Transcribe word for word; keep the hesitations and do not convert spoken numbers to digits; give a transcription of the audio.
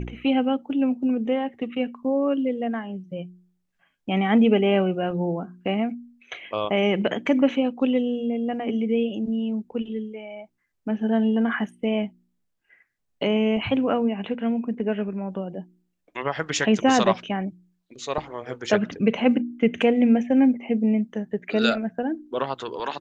اكتب فيها بقى كل ما اكون متضايقة، اكتب فيها كل اللي انا عايزاه. يعني عندي بلاوي بقى جوه، فاهم؟ اه. آه بقى كاتبة فيها كل اللي انا اللي ضايقني، وكل اللي مثلا اللي انا حاساه. آه حلو قوي على فكرة، ممكن تجرب الموضوع ده. ما بحبش اكتب بصراحة. هيساعدك يعني. بصراحة ما بحبش طب اكتب. بتحب تتكلم مثلا؟ بتحب ان انت لا، تتكلم مثلا؟ بروح أت- بروح